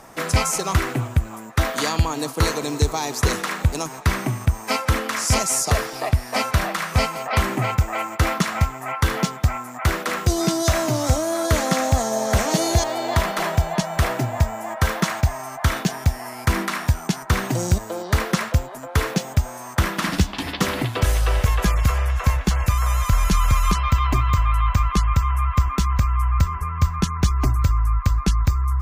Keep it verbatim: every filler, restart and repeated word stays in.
Test, you know. Yeah, man, if we let go them the vibes there, you know. Say so.